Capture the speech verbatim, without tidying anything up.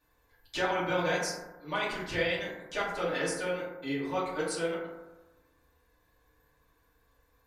Carol Burnett, Michael Caine, Charlton Heston et Rock Hudson.